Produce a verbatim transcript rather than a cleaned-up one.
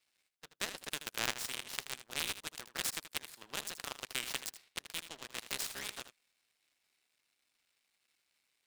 The benefit of the vaccine should be weighed with the risk of influenza complications in people with a history of